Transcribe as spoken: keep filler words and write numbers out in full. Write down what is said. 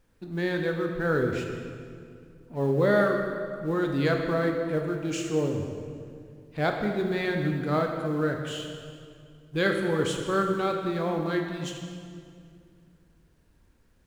man ever perished, or where were the upright ever destroyed? Happy the man whom God corrects. Therefore spurn not the Almighty's